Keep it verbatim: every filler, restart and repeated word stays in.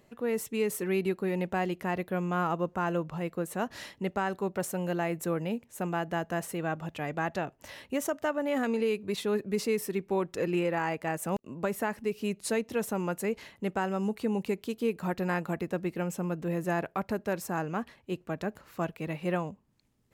को एसबीएस रेडियोको यो नेपाली कार्यक्रममा अब पालो भएको छ नेपालको प्रसङ्गलाई जोड्ने संवाददाता सेवा भट्टराईबाट। यस हप्ता भने हामीले एक विशेष रिपोर्ट लिएर आएका छौँ। वैशाखदेखि चैत्रसम्म चाहिँ नेपालमा मुख्य मुख्य के के घटना घटे त विक्रम सम्वत दुई हजार अठहत्तर सालमा एकपटक फर्केर हेरौँ।